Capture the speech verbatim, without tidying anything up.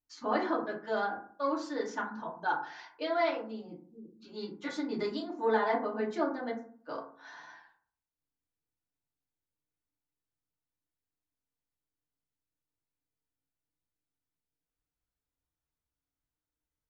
所有的歌都是相同的，因为你你你就是你的音符来来回回就那么几个。